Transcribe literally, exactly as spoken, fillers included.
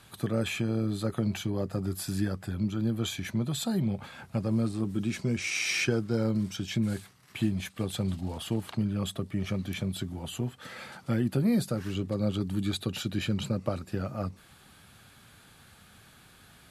która się zakończyła, ta decyzja, tym, że nie weszliśmy do Sejmu. Natomiast zdobyliśmy siedem przecinek pięć procent głosów, milion sto pięćdziesiąt tysięcy głosów. I to nie jest tak, proszę pana, że dwudziestotrzy tysięczna partia, a